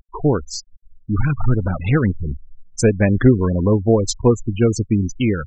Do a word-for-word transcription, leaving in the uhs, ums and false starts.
"Quartz, you have heard about Harrington," said Vancouver in a low voice close to Josephine's ear.